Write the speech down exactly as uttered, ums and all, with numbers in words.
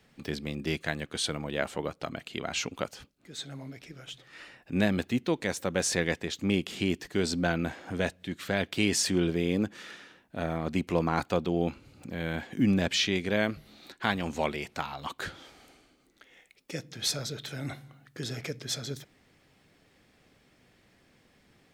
Intézmény dékánja, köszönöm, hogy elfogadta a meghívásunkat. Köszönöm a meghívást. Nem titok, ezt a beszélgetést még hétközben vettük fel, készülvén a diplomátadó ünnepségre. Hányan valétálnak? kétszázötven, közel kétszázötven.